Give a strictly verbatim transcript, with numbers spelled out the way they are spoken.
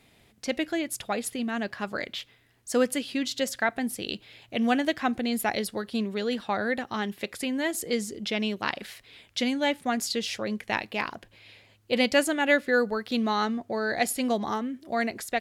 Typically, it's twice the amount of coverage. So it's a huge discrepancy. And one of the companies that is working really hard on fixing this is Jenny Life. Jenny Life wants to shrink that gap. And it doesn't matter if you're a working mom or a single mom or an expectant